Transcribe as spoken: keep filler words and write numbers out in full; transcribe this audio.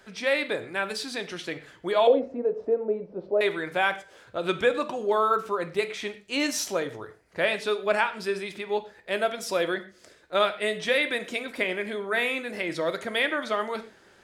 Jabin. Now, this is interesting. We always see that sin leads to slavery. In fact, uh, the biblical word for addiction is slavery. Okay, and so what happens is these people end up in slavery. Uh, and Jabin, king of Canaan, who reigned in Hazor, the commander of his army,